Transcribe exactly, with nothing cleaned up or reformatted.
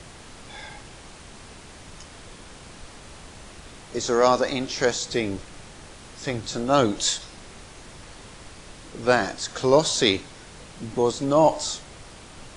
is a rather interesting thing to note, that Colossae was not